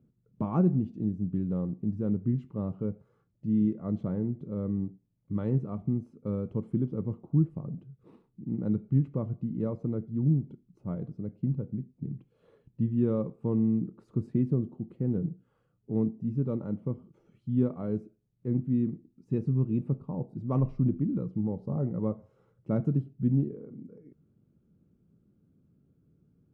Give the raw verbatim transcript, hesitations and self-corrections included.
badet nicht in diesen Bildern, in dieser Bildsprache, die anscheinend ähm, meines Erachtens äh, Todd Phillips einfach cool fand. Eine Bildsprache, die er aus seiner Jugendzeit, aus seiner Kindheit mitnimmt, die wir von Scorsese und Co. kennen und diese dann einfach hier als irgendwie sehr souverän verkauft. Es waren noch schöne Bilder, das muss man auch sagen, aber gleichzeitig bin ich,